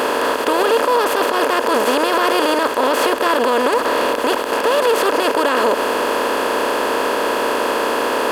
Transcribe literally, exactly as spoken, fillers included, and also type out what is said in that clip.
टोलीको असफलताको जिम्मेवारी लिन अस्वीकार गर्नु निकै रिस उठ्ने कुरा हो।